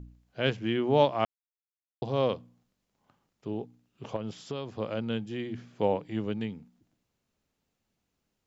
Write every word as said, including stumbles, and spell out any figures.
As we walk, I told her to conserve her energy for evening.